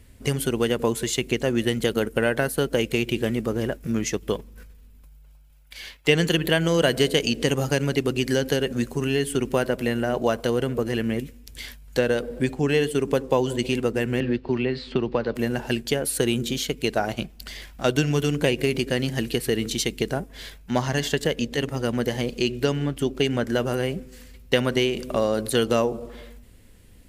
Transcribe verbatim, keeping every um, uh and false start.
मध्यम स्वरूपाच्या पावसाची शक्यता विजांच्या कडकडाटासह काही काही ठिकाणी बघायला मिळू शकतो। त्यानंतर मित्रांनो, राज्याच्या इतर भागांमध्ये बघितलं तर विखुरलेल्या स्वरूपात आपल्याला वातावरण बघायला मिळेल। तर विखुरलेल्या स्वरूपात पाऊस देखील बघायला मिळेल। विखुरलेल्या स्वरूपात आपल्याला हलक्या सरींची शक्यता आहे। अधूनमधून काही काही ठिकाणी हलक्या सरींची शक्यता महाराष्ट्राच्या इतर भागामध्ये आहे। एकदम जो काही मधला भाग आहे त्यामध्ये जळगाव,